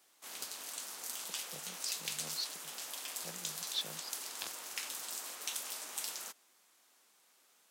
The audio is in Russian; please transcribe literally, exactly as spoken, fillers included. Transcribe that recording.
Корпорация монстров. Первая часть.